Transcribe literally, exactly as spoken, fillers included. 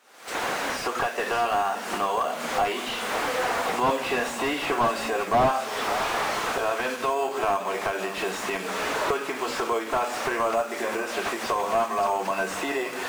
Sub catedrala nouă, aici, vom cinsti și vom serba. Avem două hramuri care le cinstim. Tot timpul să vă uitați prima dată când vreți să știți un hram la o mănăstire,